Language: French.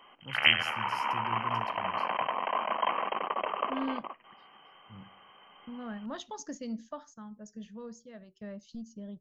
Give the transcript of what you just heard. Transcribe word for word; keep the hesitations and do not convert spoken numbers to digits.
Non, c'était de bonnes expériences. Mmh. Ouais. Ouais. Moi, je pense que c'est une force, hein, parce que je vois aussi avec euh, F X et Eric